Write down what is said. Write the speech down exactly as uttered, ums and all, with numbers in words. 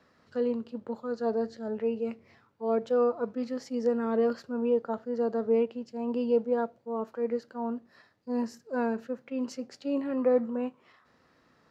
कल इनकी बहुत ज़्यादा चल रही है और जो अभी जो सीज़न आ रहा है उसमें भी ये काफ़ी ज़्यादा वेयर की जाएंगे। ये भी आपको after discount fifteen sixteen hundred में